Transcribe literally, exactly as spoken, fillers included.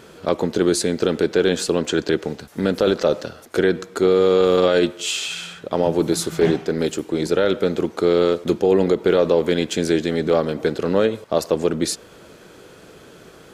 Acum trebuie să intrăm pe teren și să luăm cele trei puncte. Mentalitatea. Cred că aici am avut de suferit în meciul cu Israel, pentru că după o lungă perioadă au venit cincizeci de mii de oameni pentru noi. Asta vorbi